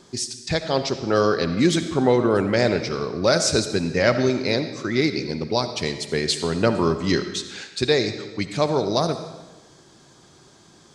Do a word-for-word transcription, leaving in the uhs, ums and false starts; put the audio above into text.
tech entrepreneur and music promoter and manager, Les has been dabbling and creating in the blockchain space for a number of years. Today, we cover a lot of